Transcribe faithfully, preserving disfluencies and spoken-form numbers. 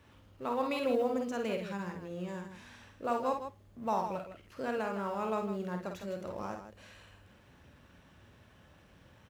เราก็ไม่รู้ว่ามันจะเลทขนาดนี้อ่ะเราก็บอกเพื่อนแล้วนะว่าเรามีนัดกับเธอแต่ว่า